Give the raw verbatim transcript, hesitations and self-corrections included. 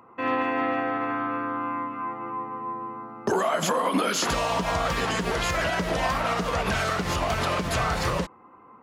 Right from the start, you wish I had water, I never thought to die through.